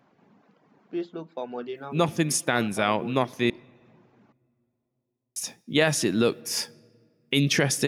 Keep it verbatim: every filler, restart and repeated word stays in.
Please look for Modena. Nothing stands out. Nothing. Yes, it looked interesting.